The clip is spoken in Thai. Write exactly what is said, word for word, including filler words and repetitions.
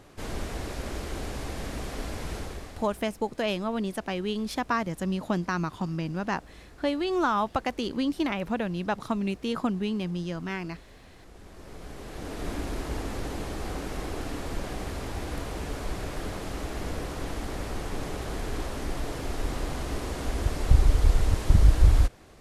โพสต์ Facebook ตัวเองว่าวันนี้จะไปวิ่งใช่ป่ะเดี๋ยวจะมีคนตามมาคอมเมนต์ว่าแบบเฮ้ยวิ่งเหรอปกติวิ่งที่ไหนเพราะเดี๋ยวนี้แบบคอมมูนิตี้คนวิ่งเนี่ยมีเยอะมากนะ